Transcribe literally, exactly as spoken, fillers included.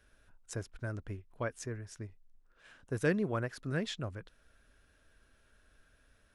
says Penelope quite seriously. There's only one explanation of it.